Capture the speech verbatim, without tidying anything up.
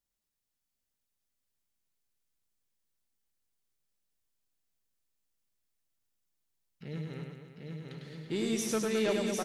Uhum, uhum. E sobre alguns